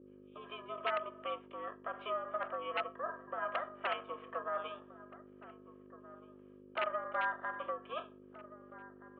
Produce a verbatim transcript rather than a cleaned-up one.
ఈ ginger garlic paste పచ్చివాసన పోయే వరకు బాగా ఫ్రై చేసుకోవాలి. తర్వాత అందులోకి